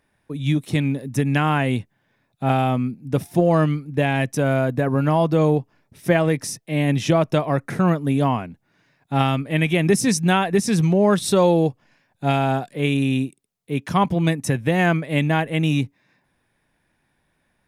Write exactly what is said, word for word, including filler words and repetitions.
you can deny um, the form that uh, that Ronaldo, Felix, and Jota are currently on. Um, and again, this is not this is more so uh, a a compliment to them and not any